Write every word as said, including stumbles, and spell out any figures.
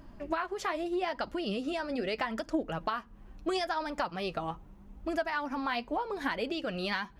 ว่าผู้ชายเฮี้ยกับผู้หญิงเฮี้ยมันอยู่ด้วยกันก็ถูกแล้วปะมึงจะเอามันกลับมาอีกเหรอมึงจะไปเอาทำไมกูว่ามึงหาได้ดีกว่านี้นะ